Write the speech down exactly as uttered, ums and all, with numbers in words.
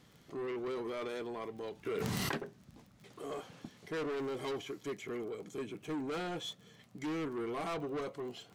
really well without adding a lot of bulk to it. Uh, carry around that holster, fix really well. But these are two nice, good, reliable weapons